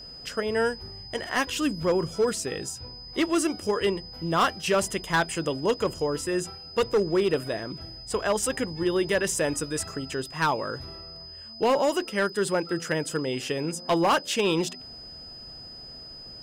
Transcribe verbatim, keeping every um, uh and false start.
trainer and actually rode horses. It was important not just to capture the look of horses, but the weight of them, so Elsa could really get a sense of this creature's power. While all the characters went through transformations, a lot changed